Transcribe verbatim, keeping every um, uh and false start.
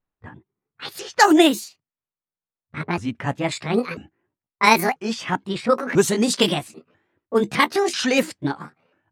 Dann weiß ich doch nicht. Papa sieht Katja streng an. Also ich hab die Schokoküsse nicht gegessen. Und Tattoo schläft noch.